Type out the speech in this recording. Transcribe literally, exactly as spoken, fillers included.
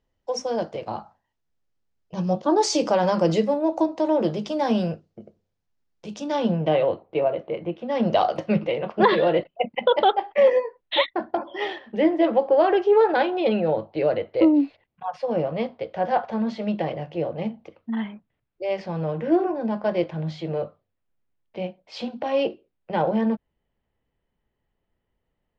子育てが。いやもう楽しいからなんか自分をコントロールできないん、できないんだよって言われて、できないんだみたいなこと言われて、全然僕悪気はないねんよって言われて、うん。まあそうよねって、ただ楽しみたいだけよねって。はい。で、そのルールの中で楽しむ。で、心配な親の